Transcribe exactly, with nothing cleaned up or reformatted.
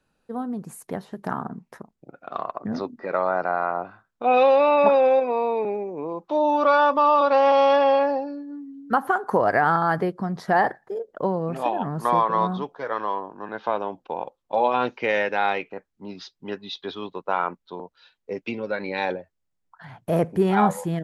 Poi mi dispiace tanto. No, No? Zucchero era... Ma, Oh, puro amore. ma fa ancora dei concerti? O sai che non No, lo no, no, seguo? Zucchero no, non ne fa da un po'. O anche, dai, che mi, dis- mi è dispiaciuto tanto, e Pino Daniele, E pieno bravo. sì,